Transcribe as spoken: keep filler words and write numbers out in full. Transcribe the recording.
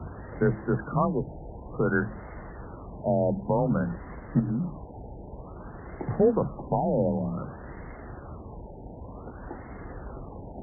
this this Congress uh, Bowman mm-hmm. pulled a fire alarm.